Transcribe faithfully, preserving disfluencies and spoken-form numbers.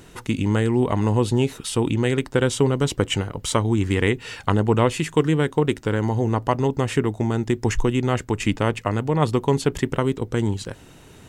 e-mailů a mnoho z nich jsou e-maily, které jsou nebezpečné, obsahují viry anebo další škodlivé kódy, které mohou napadnout naše dokumenty, poškodit náš počítač anebo nás dokonce připravit o peníze.